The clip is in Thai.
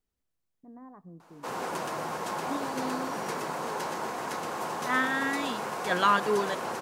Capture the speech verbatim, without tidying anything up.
มันน่ารักจริงอืมได้ เดี๋ยวรอดูเลย